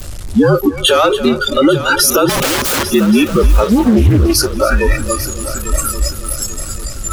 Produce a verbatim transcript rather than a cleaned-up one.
यह उच्चार एक अलग स्तर के नींव पर नहीं हो सकता है।